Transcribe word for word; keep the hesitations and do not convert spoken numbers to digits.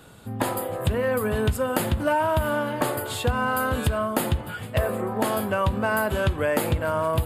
There is a light shines on everyone, no matter rain on.